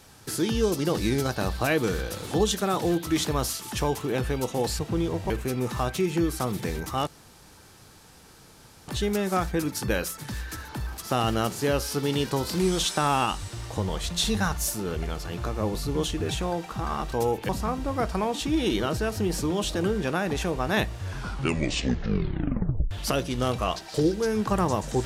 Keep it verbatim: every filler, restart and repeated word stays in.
水曜日の夕方ごじからお送りしてます。調布 エフエム 放送におこ エフエムはちじゅうさんてんはちメガヘルツ です。さあ夏休みに突入したこのしちがつ、皆さんいかがお過ごしでしょうか。とお子さんとか楽しい夏休み過ごしてるんじゃないでしょうかね。でも最近なんか公園からは子